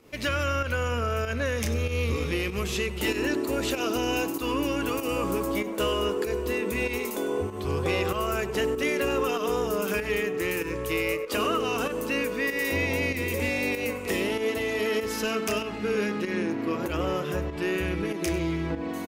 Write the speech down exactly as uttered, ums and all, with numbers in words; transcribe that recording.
जाना नहीं हुई मुश्किल कुशा तू रूह की ताकत भी तू ही हाजत रवा है दिल की चाहत भी तेरे सबब दिल को राहत मिली।